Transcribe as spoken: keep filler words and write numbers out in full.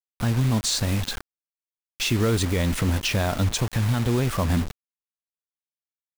I will not say it. She rose again from her chair and took her hand away from him.